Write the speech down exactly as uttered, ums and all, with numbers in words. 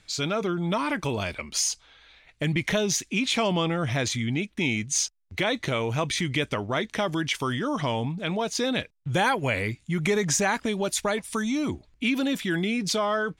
and other nautical items. And because each homeowner has unique needs, Geico helps you get the right coverage for your home and what's in it. That way, you get exactly what's right for you, even if your needs are